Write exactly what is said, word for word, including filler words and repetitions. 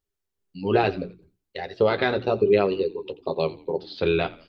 ملازمه، يعني سواء كانت هذه الرياضه هي كره القدم، كره السله،